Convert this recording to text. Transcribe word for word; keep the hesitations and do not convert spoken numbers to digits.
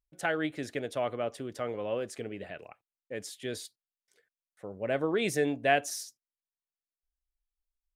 Tyreek is going to talk about Tua Tagovailoa, it's going to be the headline. It's just, for whatever reason, that's